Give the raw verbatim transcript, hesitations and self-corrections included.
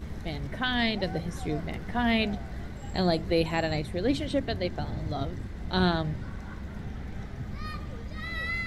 mankind and the history of mankind, and like they had a nice relationship and they fell in love. Um,